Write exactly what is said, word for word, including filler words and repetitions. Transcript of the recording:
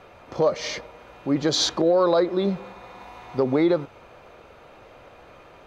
push. We just score lightly. The weight of